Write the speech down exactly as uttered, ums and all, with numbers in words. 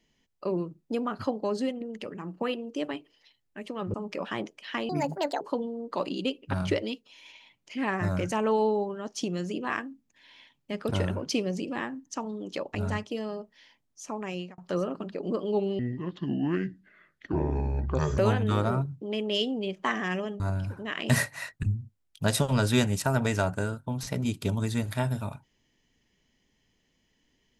Ừ, nhưng mà không có duyên kiểu làm quen tiếp ấy. Nói chung là xong kiểu hai hai Ừ. người cũng đều kiểu không có ý định bắt À, chuyện ấy. Thế là cái à, Zalo nó chìm vào dĩ vãng. Thế câu chuyện nó cũng à, chìm vào dĩ vãng. Xong kiểu anh trai à, kia sau này gặp tớ là còn kiểu ngượng ngùng các thứ ấy. Kiểu các tớ là ngùng rồi đó. nên né nhìn tà luôn, kiểu À. ngại ấy. Nói chung là duyên thì chắc là bây giờ tớ cũng sẽ đi kiếm một cái duyên khác thôi các bạn.